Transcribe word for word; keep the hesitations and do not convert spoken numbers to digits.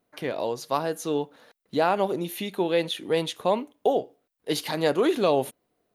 kacke aus. War halt so, ja, noch in die FICO-Range Range kommen. Oh, ich kann ja durchlaufen.